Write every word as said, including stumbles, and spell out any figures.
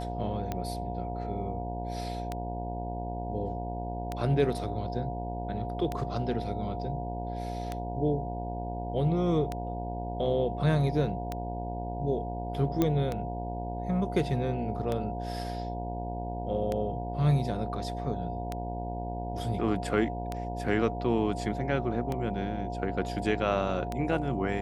어 네 맞습니다. 그 뭐 반대로 작용하든 아니면 또 그 반대로 작용하든 뭐 어느 어 방향이든 뭐 결국에는 행복해지는 그런 어 방향이지 않을까 싶어요 저는. 웃으니까. 또 저희 저희가 또 지금 생각을 해 보면은 저희가 주제가 "인간은 왜"